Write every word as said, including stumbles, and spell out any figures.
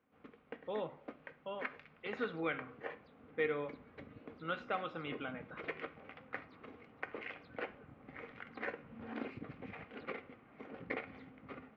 Oh, oh, eso es bueno, pero no estamos en mi planeta.